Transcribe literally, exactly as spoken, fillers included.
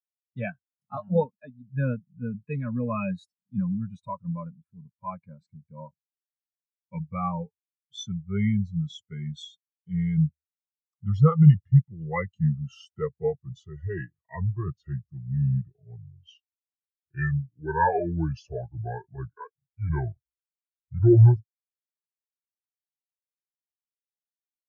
Yeah. Uh, well, the the thing I realized, you know, we were just talking about it before the podcast kicked off, about civilians in the space, and there's not many people like you who step up and say, hey, I'm going to take the lead on this. And what I always talk about, like, you know, you don't have